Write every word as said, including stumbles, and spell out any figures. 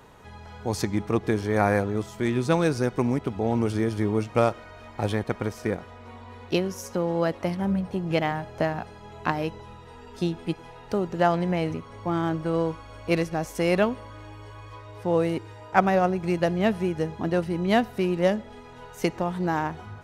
conseguir proteger a ela e os filhos. É um exemplo muito bom nos dias de hoje para a gente apreciar. Eu sou eternamente grata à equipe toda da Unimed. Quando eles nasceram, foi a maior alegria da minha vida, quando eu vi minha filha se tornar